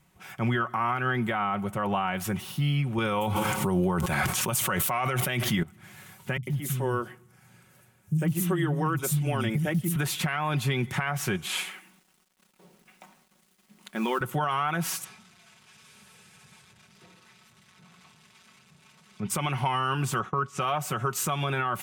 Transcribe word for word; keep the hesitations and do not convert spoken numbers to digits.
and we are honoring God with our lives, and he will reward that. Let's pray. Father, thank you. Thank you for, thank you for your word this morning. Thank you for this challenging passage. And Lord, if we're honest, when someone harms or hurts us or hurts someone in our